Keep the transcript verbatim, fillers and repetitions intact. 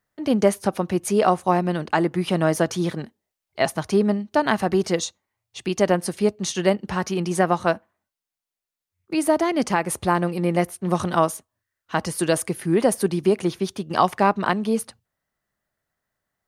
Den Desktop vom P C aufräumen und alle Bücher neu sortieren. Erst nach Themen, dann alphabetisch. Später dann zur vierten Studentenparty in dieser Woche. Wie sah deine Tagesplanung in den letzten Wochen aus? Hattest du das Gefühl, dass du die wirklich wichtigen Aufgaben angehst